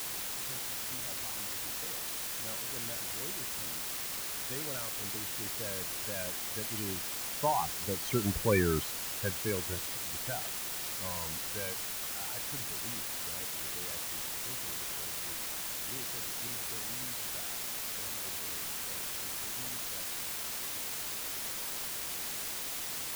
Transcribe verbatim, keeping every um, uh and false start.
we have problems with sales. Now, again, that Reuters piece, they went out and basically said that, that it is thought that certain players had failed to the test. Um, that I couldn't believe, right, that they actually spoke of this thing. They really said that they believe that.